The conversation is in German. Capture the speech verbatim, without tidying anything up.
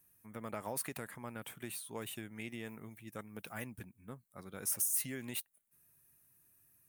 Und wenn man da rausgeht, da kann man natürlich solche Medien irgendwie dann mit einbinden, ne? Also da ist das Ziel nicht,